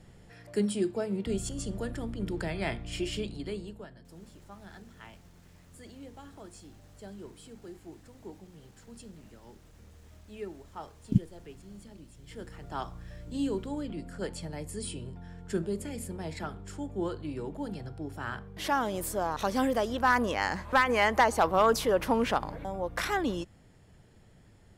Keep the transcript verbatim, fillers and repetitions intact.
根据关于对新型冠状病毒感染实施乙类乙管的总体方案安排，自一月八号起将有序恢复中国公民出境旅游。一月五号，记者在北京一家旅行社看到，已有多位旅客前来咨询，准备再次迈上出国旅游过年的步伐。上一次好像是在一八年，一八年带小朋友去的冲绳，我看了一